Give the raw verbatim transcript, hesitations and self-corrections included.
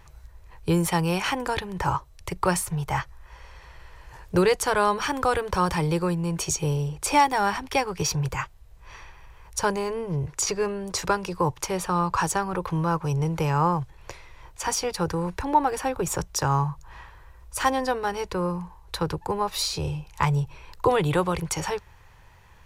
윤상의 한 걸음 더 듣고 왔습니다. 노래처럼 한 걸음 더 달리고 있는 디제이 채하나와 함께하고 계십니다. 저는 지금 주방기구 업체에서 과장으로 근무하고 있는데요. 사실 저도 평범하게 살고 있었죠. 사 년 전만 해도 저도 꿈 없이, 아니 꿈을 잃어버린 채 살고